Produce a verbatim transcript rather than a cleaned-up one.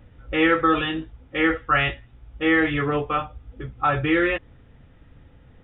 Air Berlin, Air France, Air Europa, Iberia,